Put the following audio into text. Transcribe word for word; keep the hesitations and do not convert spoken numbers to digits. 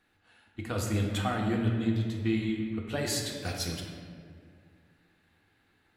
because the entire unit needed to be replaced, that seems